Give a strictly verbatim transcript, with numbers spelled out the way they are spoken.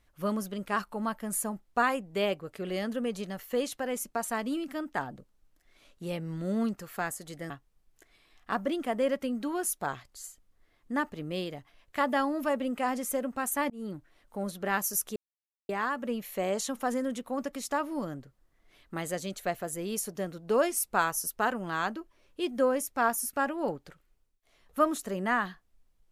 Vamos brincar com uma canção Pai d'Égua que o Leandro Medina fez para esse passarinho encantado. E é muito fácil de dançar. A brincadeira tem duas partes. Na primeira, cada um vai brincar de ser um passarinho, com os braços que abrem e fecham, fazendo de conta que está voando. Mas a gente vai fazer isso dando dois passos para um lado e dois passos para o outro. Vamos treinar?